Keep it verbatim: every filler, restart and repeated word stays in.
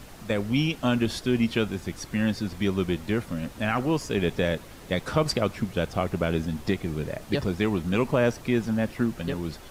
that we understood each other's experiences to be a little bit different. And I will say that that, that Cub Scout troop that I talked about is indicative of that, because yep. there was middle class kids in that troop, and yep. there was